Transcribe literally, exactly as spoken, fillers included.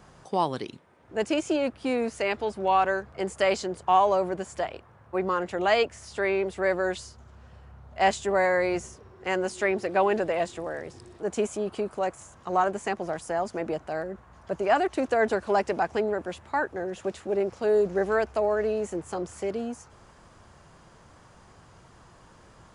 Quality. The T C E Q samples water in stations all over the state. We monitor lakes, streams, rivers, estuaries, and the streams that go into the estuaries. The T C E Q collects a lot of the samples ourselves, maybe a third, but the other two-thirds are collected by Clean Rivers partners, which would include river authorities and some cities.